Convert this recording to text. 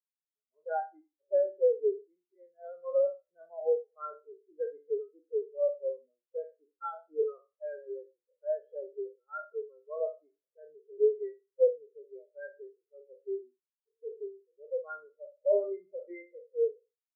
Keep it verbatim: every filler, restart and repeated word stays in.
Magát is felszerzés szintén elmaradt, nem ahogy március tizedikén az utolsó alkalommal is tettük, hátulra elhelyezzük a versenyzőt, hátul majd valaki természet végén fogni fogja a feltétlenül adva kérni, összeszedjük az adományokat, valamint a békesor